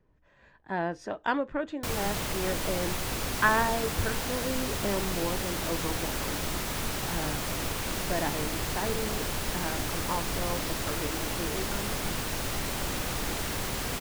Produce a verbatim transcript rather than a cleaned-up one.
Uh, so I'm approaching the last year, and I personally am more than overwhelmed. Uh, but I am excited. Uh, I'm also a program